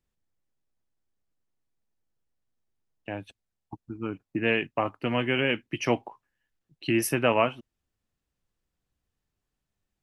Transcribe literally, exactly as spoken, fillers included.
Gerçekten çok güzel. Bir de baktığıma göre birçok kilise de var.